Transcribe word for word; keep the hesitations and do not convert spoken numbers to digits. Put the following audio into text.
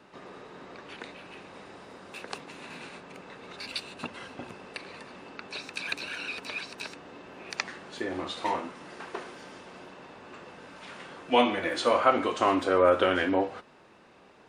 See how much time. One minute, so I haven't got time to uh, do any more.